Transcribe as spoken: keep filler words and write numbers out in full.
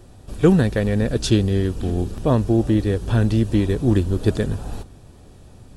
လုံနိုင်ကိုင်းနေတဲ့အခြေအနေကိုပံ့ပိုးပေးတဲ့ဖန်တီးပေးတဲ့ဥတွေမျိုးဖြစ်တဲ့